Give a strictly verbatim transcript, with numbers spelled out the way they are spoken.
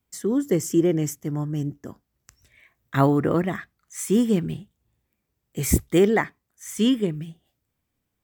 Jesús decir en este momento: Aurora, sígueme. Estela, sígueme.